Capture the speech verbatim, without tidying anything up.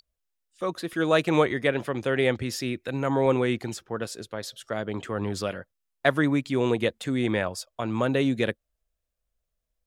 Folks, if you're liking what you're getting from thirty M P C, the number one way you can support us is by subscribing to our newsletter. Every week, you only get two emails. On Monday, you get a